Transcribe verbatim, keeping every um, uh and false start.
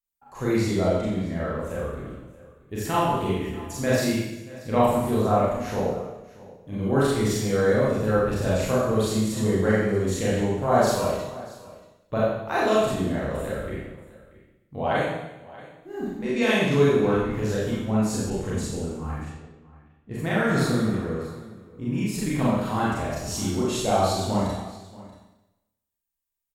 crazy about doing marital therapy. It's complicated, it's messy, it often feels out of control. In the worst case scenario, the therapist has front row seats to a regularly scheduled prize fight. But I love to do marital therapy. Why? Maybe I enjoy the work because I keep one simple principle in mind. If marriage is going to be good, it needs to become a contest to see which spouse is going to